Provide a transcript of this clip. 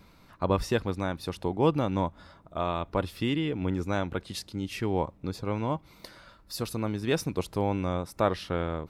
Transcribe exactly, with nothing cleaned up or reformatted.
Обо всех мы знаем все, что угодно, но о Порфирии мы не знаем практически ничего. Но все равно все, что нам известно, то, что он старше